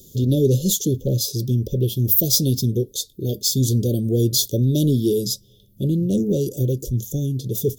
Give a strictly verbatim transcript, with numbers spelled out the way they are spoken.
You know, the History Press has been publishing fascinating books like Susan Dunham-Wade's for many years, and in no way are they confined to the fifties.